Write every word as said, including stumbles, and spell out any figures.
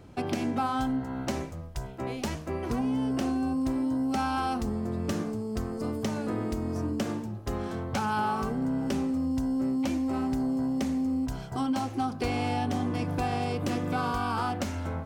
Geen baan.